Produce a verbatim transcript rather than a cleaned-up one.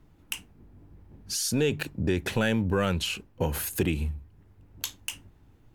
Snake dey climb branch of tree.